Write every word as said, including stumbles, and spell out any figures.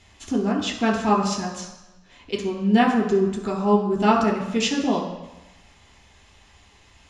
After lunch, Grandfather said, "It will never do to go home without any fish at all."